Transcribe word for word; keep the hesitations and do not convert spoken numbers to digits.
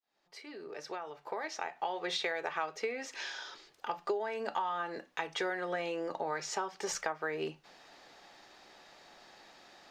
Two as well, of course. I always share the how-tos of going on a journaling or self-discovery